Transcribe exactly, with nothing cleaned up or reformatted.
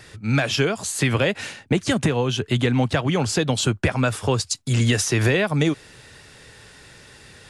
majeur, c'est vrai, mais qui interroge également, car oui, on le sait, dans ce permafrost, il y a ces vers, mais